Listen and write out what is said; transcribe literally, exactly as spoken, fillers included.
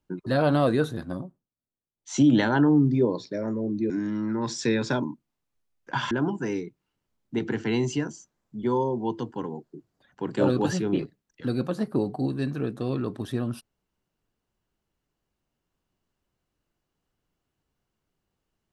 Le ha ganado a dioses, ¿no? Sí, le ha ganado un dios, le ha ganado un dios. Mm, No sé, o sea, hablamos de, de preferencias, yo voto por Goku, porque Claro, lo que Goku ha pasa es sido mi... que, lo que pasa es que Goku dentro de todo lo pusieron